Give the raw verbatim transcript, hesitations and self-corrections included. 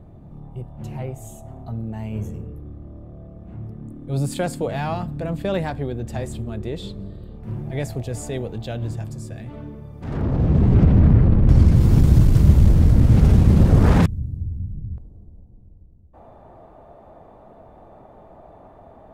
It tastes amazing. It was a stressful hour, but I'm fairly happy with the taste of my dish. I guess we'll just see what the judges have to say.